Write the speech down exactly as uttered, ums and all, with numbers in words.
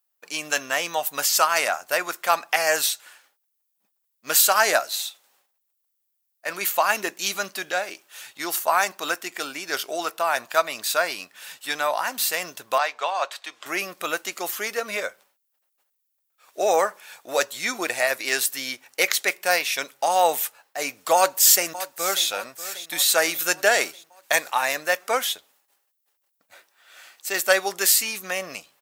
in the name of Messiah. They would come as messiahs. And we find it even today. You'll find political leaders all the time coming saying, you know, I'm sent by God to bring political freedom here. Or what you would have is the expectation of a God-sent person to save the day. And I am that person. It says they will deceive many.